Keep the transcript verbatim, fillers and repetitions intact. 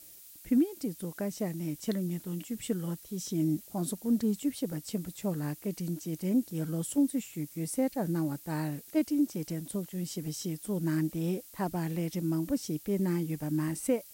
피미티 조가샤네 칠년동 주피로 티신 황수군디 주피바 첨부초라 개진지된 기로 송지슈규 세라나와달 개진지된 조준시비시 조난디 타발레르망부시 비나유바마세